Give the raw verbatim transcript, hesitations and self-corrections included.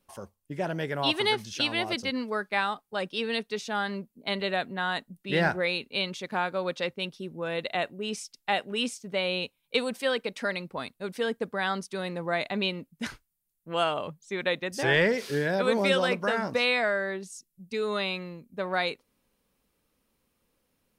You got to make an offer. Even if even Watson. if it didn't work out, like even if Deshaun ended up not being yeah. great in Chicago, which I think he would, at least at least they it would feel like a turning point. It would feel like the Browns doing the right. I mean, whoa, see what I did there? See? Yeah, it would feel like the, the Bears doing the right